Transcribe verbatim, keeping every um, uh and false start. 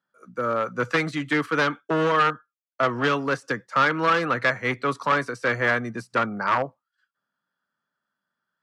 the the things you do for them, or a realistic timeline. Like I hate those clients that say, "Hey, I need this done now."